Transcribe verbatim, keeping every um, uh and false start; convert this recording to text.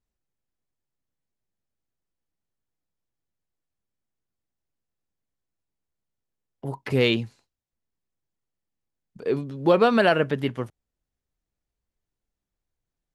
Ok. Eh, Vuélvamela a repetir, por favor.